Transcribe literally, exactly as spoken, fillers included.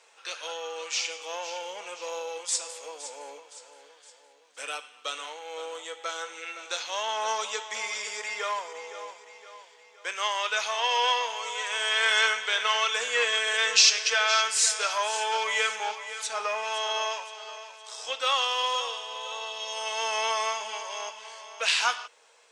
به عاشقان با صفا، به ربنای بنده های بیریا، به ناله های به ناله شکسته های مبتلا. خدا به حق